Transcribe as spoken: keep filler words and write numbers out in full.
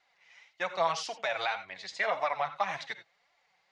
joka on superlämmin. Siis siellä on varmaan kahdeksankymmentä